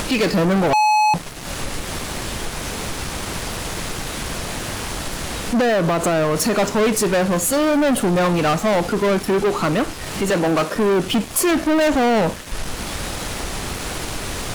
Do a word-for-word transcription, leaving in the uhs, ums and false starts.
뛰게 되는 거 같아요. 네, 맞아요. 제가 저희 집에서 쓰는 조명이라서 그걸 들고 가면 이제 뭔가 그 빛을 통해서